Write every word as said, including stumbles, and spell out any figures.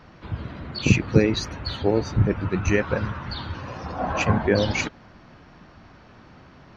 She placed fourth at the Japan Championship.